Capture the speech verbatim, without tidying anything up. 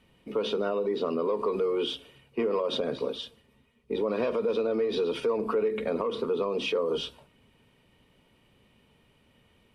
Personalities on the local news here in Los Angeles. He's won a half a dozen Emmys as a film critic and host of his own shows.